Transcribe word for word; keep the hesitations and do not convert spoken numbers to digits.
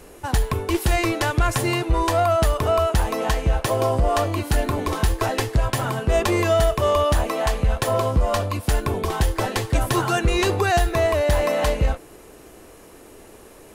Ife ina masimu oh oh ayaya oh oh ife numa kalikama baby oh oh ayaya oh oh ife numa kalikama ifuko ni igwe me ayaya